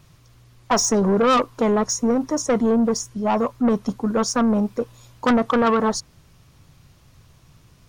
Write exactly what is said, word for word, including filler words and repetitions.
Aseguró que el accidente sería investigado meticulosamente con la colaboración